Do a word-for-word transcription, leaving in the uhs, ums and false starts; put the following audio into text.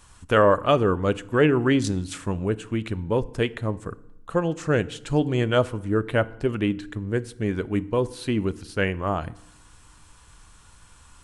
There are other, much greater reasons from which we can both take comfort. Colonel Trench told me enough of your captivity to convince me that we both see with the same eye.